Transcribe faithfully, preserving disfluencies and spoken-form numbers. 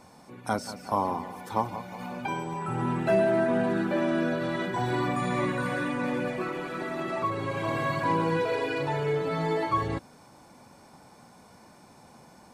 از آفتاب.